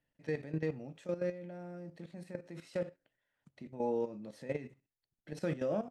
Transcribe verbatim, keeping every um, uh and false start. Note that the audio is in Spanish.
depende mucho de la inteligencia artificial. Tipo, no sé, pienso yo